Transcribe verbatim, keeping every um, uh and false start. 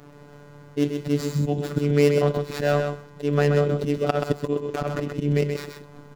These books we may not sell, they might not give us a good public image.